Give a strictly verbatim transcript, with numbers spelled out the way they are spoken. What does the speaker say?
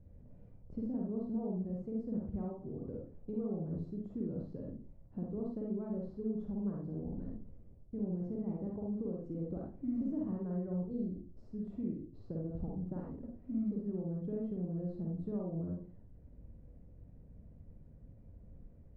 其实很多时候我们的心是很漂泊的，因为我们失去了神，很多神以外的事物充满着我们。因为我们现在也在工作的阶段，嗯、其实还蛮容易失去神的同在的。嗯、就是我们追寻我们的成就，我们